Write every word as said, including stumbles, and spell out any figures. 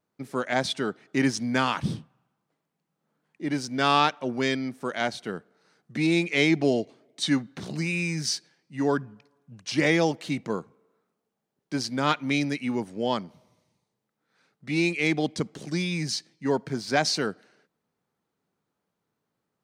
for Esther. It is not. It is not a win for Esther. Being able to please your jail keeper does not mean that you have won. Being able to please your possessor